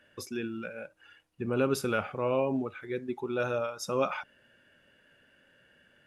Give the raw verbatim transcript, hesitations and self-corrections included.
لل- لملابس الإحرام والحاجات دي كلها، سواء